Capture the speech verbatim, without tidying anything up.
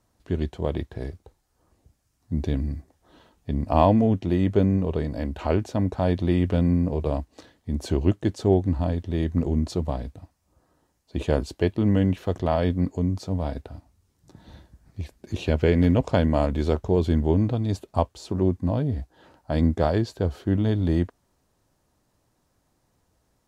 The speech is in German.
Spiritualität. In dem in Armut leben oder in Enthaltsamkeit leben oder in Zurückgezogenheit leben und so weiter. Sich als Bettelmönch verkleiden und so weiter. Ich, ich erwähne noch einmal, dieser Kurs in Wundern ist absolut neu. Ein Geist der Fülle lebt